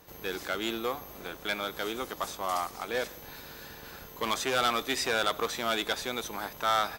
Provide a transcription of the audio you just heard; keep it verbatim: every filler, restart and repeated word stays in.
del Cabildo, del Pleno del Cabildo, que paso a, a leer. Conocida la noticia de la próxima dedicación de Su Majestad